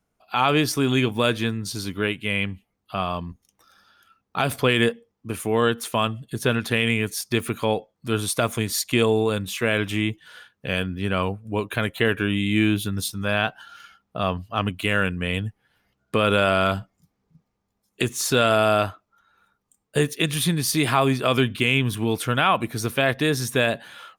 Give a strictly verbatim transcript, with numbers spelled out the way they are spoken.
obviously League of Legends is a great game. Um, I've played it before. It's fun. It's entertaining. It's difficult. There's definitely skill and strategy and, you know, what kind of character you use and this and that. Um, I'm a Garen main. But uh, it's uh, it's interesting to see how these other games will turn out, because the fact is is that